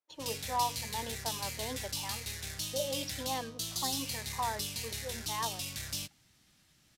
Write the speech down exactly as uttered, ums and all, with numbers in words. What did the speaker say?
to withdraw some money from her bank account, the A T M claimed her card was invalid.